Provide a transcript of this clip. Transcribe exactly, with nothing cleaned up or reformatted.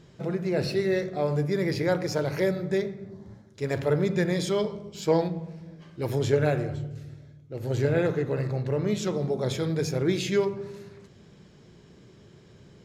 La política llegue a donde tiene que llegar, que es a la gente. Quienes permiten eso son los funcionarios. Los funcionarios que con el compromiso, con vocación de servicio,